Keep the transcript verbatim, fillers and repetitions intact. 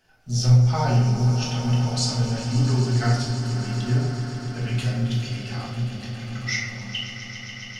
Sampaio stammt aus einer Judo-begeisterten Familie, der bekannten Kilian im Judosport.